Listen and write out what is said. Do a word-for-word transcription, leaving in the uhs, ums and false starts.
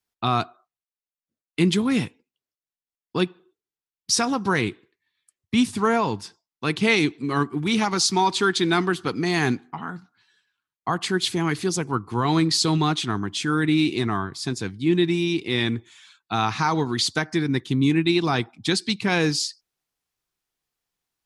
uh, enjoy it. Like, celebrate. Be thrilled. Like, hey, or we have a small church in numbers, but man, our our church family feels like we're growing so much in our maturity, in our sense of unity, in uh, how we're respected in the community. Like, just because